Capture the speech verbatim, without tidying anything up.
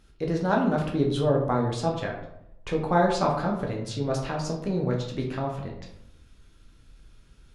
It is not enough to be absorbed by your subject. To acquire self-confidence, you must have something in which to be confident.